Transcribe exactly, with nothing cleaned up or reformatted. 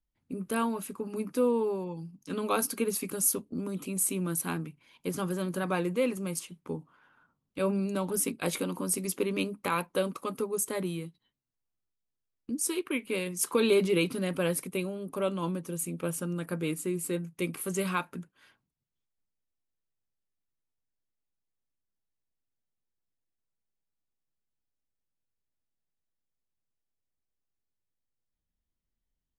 Então eu fico muito. Eu não gosto que eles ficam su- muito em cima, sabe? Eles estão fazendo o trabalho deles, mas, tipo, eu não consigo. Acho que eu não consigo experimentar tanto quanto eu gostaria. Não sei por quê. Escolher direito, né? Parece que tem um cronômetro, assim, passando na cabeça e você tem que fazer rápido.